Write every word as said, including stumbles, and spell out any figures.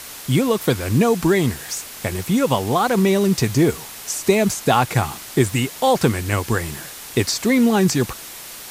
You look for the no-brainers. And if you have a lot of mailing to do, Stamps dot com is the ultimate no-brainer. It streamlines your